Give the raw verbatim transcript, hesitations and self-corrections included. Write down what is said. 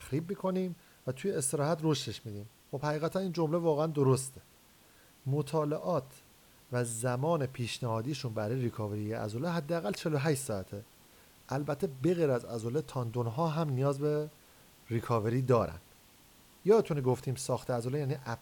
تخریب میکنیم و توی استراحت رشدش میدیم. خب حقیقتا این جمله واقعا درسته. مطالعات و زمان پیشنهادیشون برای ریکاوری عضله حداقل چهل و هشت ساعته. البته بغیر از عضله تاندون‌ها هم نیاز به ریکاوری دارن. یادتونه گفتیم ساخت عضله یعنی